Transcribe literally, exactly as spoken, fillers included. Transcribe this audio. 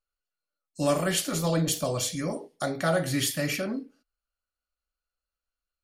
Les restes de la instal·lació encara existeixen